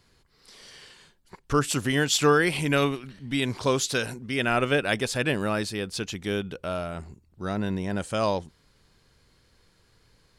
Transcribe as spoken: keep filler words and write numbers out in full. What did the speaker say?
perseverance story, you know, being close to being out of it. I guess I didn't realize he had such a good uh, run in the N F L.